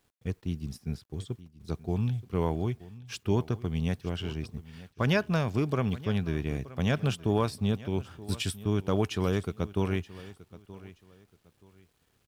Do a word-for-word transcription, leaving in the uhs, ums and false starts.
Это единственный способ, законный, правовой, что-то поменять в вашей жизни. Понятно, выборам никто не доверяет. Понятно, что у вас нету зачастую того человека, который